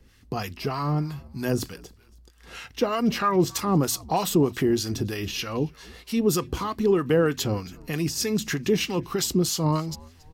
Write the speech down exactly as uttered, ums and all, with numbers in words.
by John Nesbitt. John Charles Thomas also appears in today's show. He was a popular baritone, and he sings traditional Christmas songs